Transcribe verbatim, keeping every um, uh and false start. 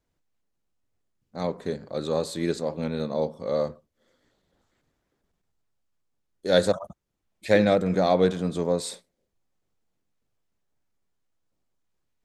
Ah, okay. Also hast du jedes Wochenende dann auch, äh, ja, ich sag, Kellnert und gearbeitet und sowas.